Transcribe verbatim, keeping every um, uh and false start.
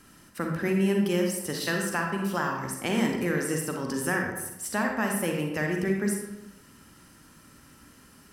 From premium gifts to show-stopping flowers and irresistible desserts, start by saving thirty-three percent.